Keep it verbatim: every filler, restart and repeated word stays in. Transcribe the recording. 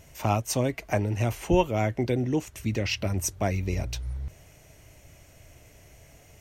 Fahrzeug einen hervorragenden Luftwiderstandsbeiwert.